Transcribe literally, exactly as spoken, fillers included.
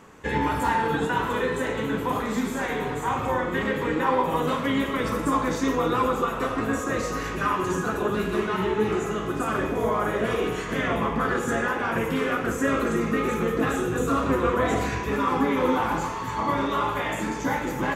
My title is not for the taking, the fuck is you saying? I'm for a minute, but now I'm all over your face. I'm talking shit while I was locked up in the station. Now I'm just stuck on these niggas, now these niggas up retarded for all that hate. Hell, my brother said I gotta get out the cell, cause these niggas been passing this up in the race. Then I realized, I run a lot fast, this track is black.